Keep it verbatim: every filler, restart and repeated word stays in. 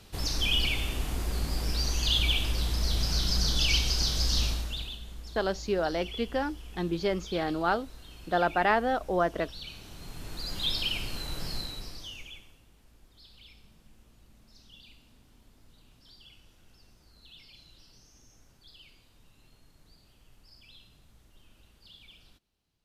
Instal·lació elèctrica en vigència anual de la parada o atracció.